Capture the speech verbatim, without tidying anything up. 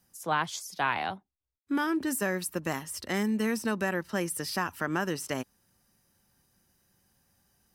slash style. Mom deserves the best, and there's no better place to shop for Mother's Day.